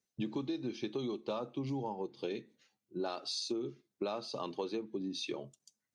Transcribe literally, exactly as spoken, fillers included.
Du côté de chez Toyota, toujours en retrait, la se place en troisième position.